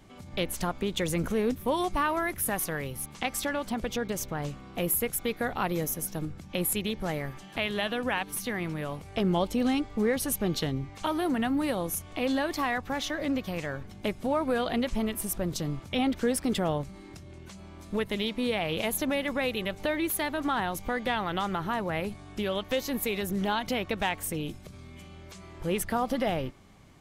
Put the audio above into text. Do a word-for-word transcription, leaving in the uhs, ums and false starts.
Its top features include full power accessories, external temperature display, a six-speaker audio system, a C D player, a leather-wrapped steering wheel, a multi-link rear suspension, aluminum wheels, a low tire pressure indicator, a four-wheel independent suspension, and cruise control. With an E P A estimated rating of thirty-seven miles per gallon on the highway, fuel efficiency does not take a backseat. Please call today.